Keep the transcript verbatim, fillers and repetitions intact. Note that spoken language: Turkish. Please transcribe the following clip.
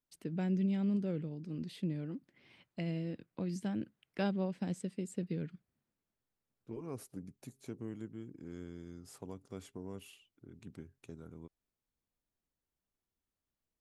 İşte ben dünyanın da öyle olduğunu düşünüyorum. Eee, o yüzden galiba o felsefeyi seviyorum. Doğru, aslında gittikçe böyle bir e, salaklaşma var e, gibi genel olarak.